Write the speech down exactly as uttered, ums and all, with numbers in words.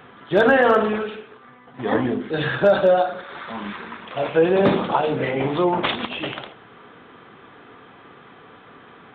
Gene yanıyor. Yanıyor. Aferin. Ay be uzun.